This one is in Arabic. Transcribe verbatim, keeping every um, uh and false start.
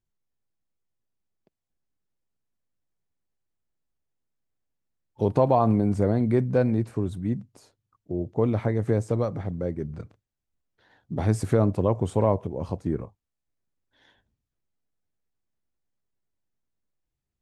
وطبعا من زمان جدا نيد فور سبيد، وكل حاجة فيها سبق بحبها جدا. بحس فيها انطلاق وسرعة وتبقى خطيرة.